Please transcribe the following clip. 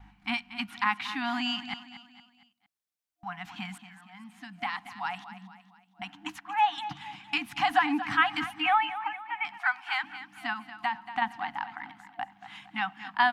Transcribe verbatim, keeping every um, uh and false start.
It, it's actually one of his, so that's why he, like, it's great. It's because I'm kind of stealing it from him, so that, that's why that part is. But no. Um,